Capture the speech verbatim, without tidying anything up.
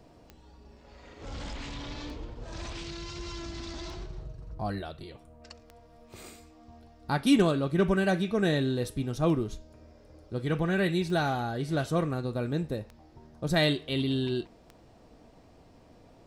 Hola, tío. Aquí no, lo quiero poner aquí con el Spinosaurus. Lo quiero poner en Isla Isla Sorna totalmente. O sea, el, el,